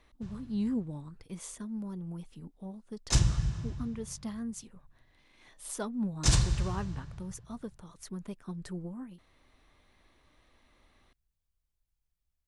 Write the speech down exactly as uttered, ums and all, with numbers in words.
What you want is someone with you all the time who understands you. Someone to drive back those other thoughts when they come to worry.